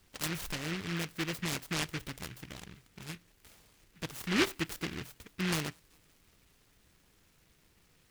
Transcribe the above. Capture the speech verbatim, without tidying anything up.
anstellen, um nicht jedes Mal aufs Neue dran zu werden. Ja? Aber das Lustigste ist, in meiner